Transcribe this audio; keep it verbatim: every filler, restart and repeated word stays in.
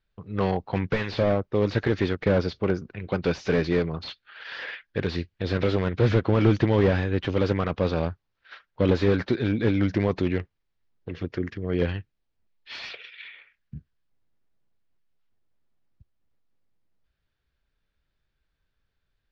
no compensa todo el sacrificio que haces por es- en cuanto a estrés y demás. Pero sí, ese en resumen, pues fue como el último viaje, de hecho fue la semana pasada. ¿Cuál ha sido el, tu- el, el último tuyo? ¿Cuál fue tu último viaje?